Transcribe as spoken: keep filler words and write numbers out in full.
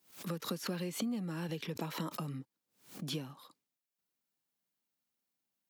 Votre soirée cinéma avec le parfum homme, Dior.